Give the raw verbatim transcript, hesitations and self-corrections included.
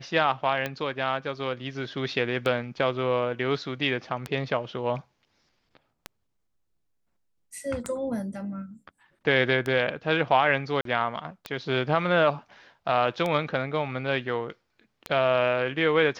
西亚华人作家叫做李子书写了一本叫做《流俗地》的长篇小说。是中文的吗？对对对，他是华人作家嘛，就是他们的呃中文可能跟我们的有呃略微的